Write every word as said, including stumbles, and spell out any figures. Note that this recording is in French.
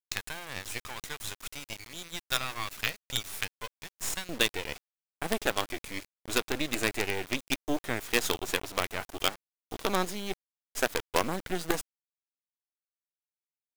Ce compte-là vous a coûté des milliers de dollars en frais, puis vous ne faites pas une scène d'intérêt. Avec la Banque Q, vous obtenez des intérêts élevés et aucun frais sur vos services bancaires courants. Autrement dit, ça fait pas mal plus de